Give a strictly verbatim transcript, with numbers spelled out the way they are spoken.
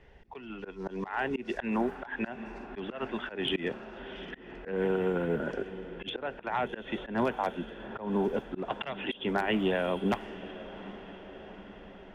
كل المعاني لأنه احنا في وزارة الخارجية جرت العادة في سنوات عديدة كونه الأطراف الاجتماعية ونقد